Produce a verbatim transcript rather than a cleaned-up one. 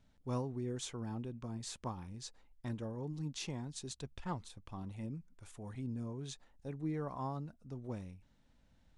Well, we are surrounded by spies, and our only chance is to pounce upon him before he knows that we are on the way.